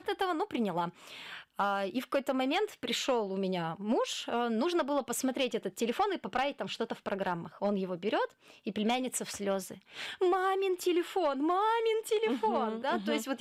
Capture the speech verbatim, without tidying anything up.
этого, ну, приняла. И в какой-то момент пришел у меня муж, нужно было посмотреть этот телефон и поправить там что-то в программах. Он его берет, и племянница в слезы. Мамин телефон, мамин телефон, uh-huh, да, uh-huh. То есть вот